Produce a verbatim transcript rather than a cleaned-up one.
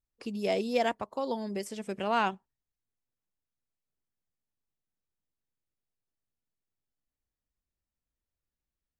queria ir era pra Colômbia. Você já foi pra lá?